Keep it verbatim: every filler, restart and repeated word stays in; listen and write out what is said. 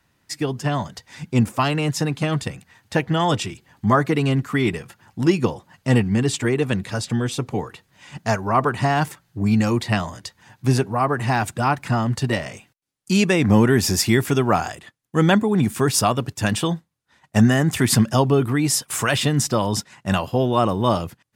skilled talent in finance and accounting, technology, marketing and creative, legal, and administrative and customer support. At Robert Half, we know talent. Visit robert half dot com today. eBay Motors is here for the ride. Remember when you first saw the potential? And then through some elbow grease, fresh installs, and a whole lot of love,